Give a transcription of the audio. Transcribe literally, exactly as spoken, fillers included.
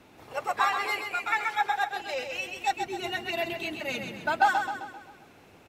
Paano ka makapili? Eh, hindi ka binigyan ng pera ni Kindred. Baba!